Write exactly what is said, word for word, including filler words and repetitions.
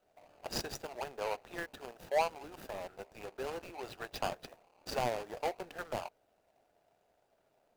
The system window appeared to inform Lu Fan that the ability was recharging. Xiao opened her mouth.